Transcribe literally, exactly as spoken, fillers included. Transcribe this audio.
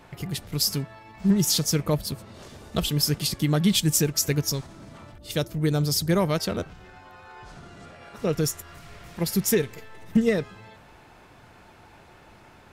jakiegoś po prostu mistrza cyrkowców. No, w czym jest to jakiś taki magiczny cyrk z tego, co świat próbuje nam zasugerować, ale... ale to jest po prostu cyrk. Nie...